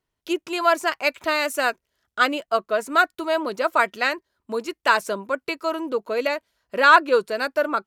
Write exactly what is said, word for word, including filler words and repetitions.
कितलीं वर्सां एकठांय आसात, आनी अकस्मात तुवें म्हज्या फाटल्यान म्हजी तासमपट्टी करून दुखयल्यार राग येवचो ना तर माग